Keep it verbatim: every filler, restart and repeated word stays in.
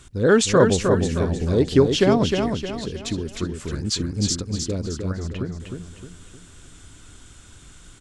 There's trouble for you now, Blake. He'll challenge you, said two or three friends who instantly gathered around him.